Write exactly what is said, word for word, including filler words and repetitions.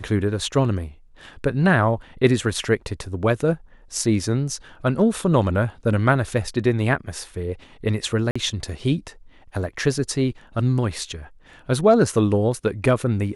included astronomy, but now it is restricted to the weather, seasons, and all phenomena that are manifested in the atmosphere in its relation to heat, electricity, and moisture, as well as the laws that govern the